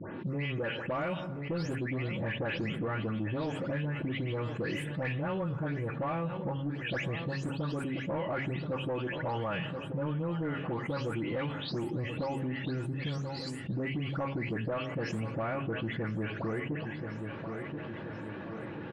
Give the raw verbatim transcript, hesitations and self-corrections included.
Name that file, change the beginning and setting random dissolve, and I'm clicking on save. And now I'm having a file on which I can send to somebody or I can upload it online. Now in order for somebody else to install this transition, they can copy the dot setting file that we have just created.